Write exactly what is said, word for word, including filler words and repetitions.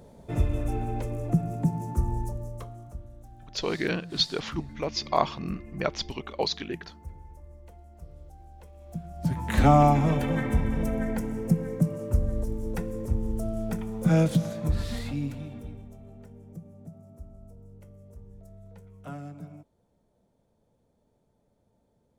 Zeuge ist der Flugplatz Aachen-Merzbrück ausgelegt. The car of the sea.